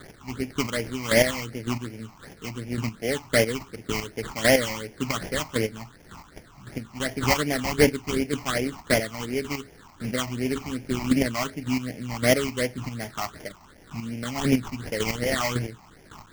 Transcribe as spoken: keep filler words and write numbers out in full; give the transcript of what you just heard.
dizer que o Brasil é um devido, um devido um pouco para eles, porque vocês falam, é tudo acesso para eles, né? Vocês já fizeram na mão de adquirir do país, cara, a maioria dos brasileiros conheceu o William Norte de uma mera ideia de na África. E não é mentira, é real, né?